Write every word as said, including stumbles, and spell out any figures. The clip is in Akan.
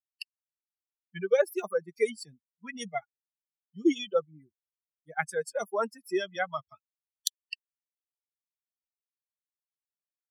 University of Education, Winneba, U U W, the Attaché of one to Tia Mapa.